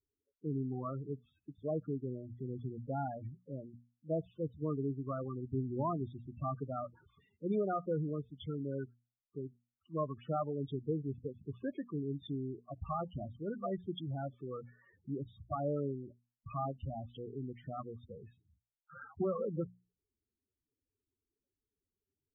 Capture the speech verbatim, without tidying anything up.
anymore, it's it's likely gonna gonna, gonna die. And that's that's one of the reasons why I wanted to bring you on, is just to talk about anyone out there who wants to turn their, their love of travel into a business, but specifically into a podcast. What advice would you have for the aspiring podcaster in the travel space? Well, the